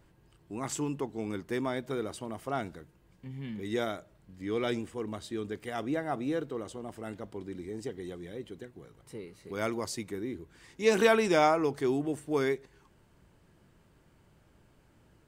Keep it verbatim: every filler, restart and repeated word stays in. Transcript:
un asunto con el tema este de la zona franca. Uh-huh. Ella dio la información de que habían abierto la zona franca por diligencia que ella había hecho, ¿te acuerdas? Sí, sí. Fue algo así que dijo. Y en realidad lo que hubo fue